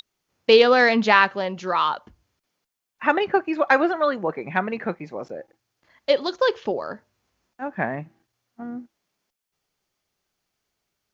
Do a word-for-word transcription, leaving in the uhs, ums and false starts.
Baylor and Jacqueline drop. How many cookies? I wasn't really looking. How many cookies was it? It looked like four. Okay. Um,